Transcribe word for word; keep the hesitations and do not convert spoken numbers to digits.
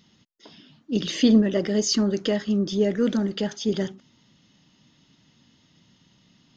Il filme l'agression de Karim Diallo dans le quartier latin.